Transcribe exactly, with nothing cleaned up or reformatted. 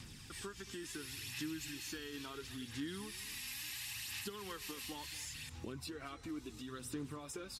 The perfect case of do as we say, not as we do. Don't wear flip-flops. Once you're happy with the de-rusting process,